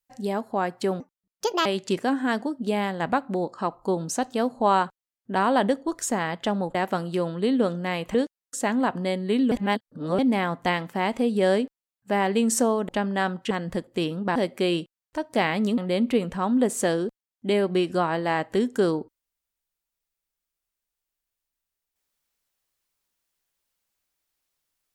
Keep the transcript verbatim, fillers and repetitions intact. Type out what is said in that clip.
giáo khoa chung. Trước đây chỉ có hai quốc gia là bắt buộc học cùng sách giáo khoa. Đó là Đức Quốc xã trong một đã vận dụng lý luận này Đức sáng lập nên lý luận mạnh ngôi nào tàn phá thế giới, và Liên Xô trăm năm thành thực tiễn vào thời kỳ, tất cả những đến truyền thống lịch sử đều bị gọi là tứ cựu.